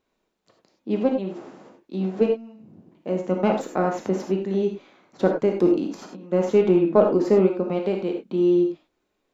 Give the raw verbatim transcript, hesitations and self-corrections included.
even if even as the maps are specifically structured to each industry, the report also recommended that they